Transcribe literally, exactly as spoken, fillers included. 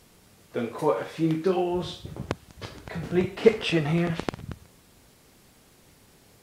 Done quite a few doors, complete kitchen here.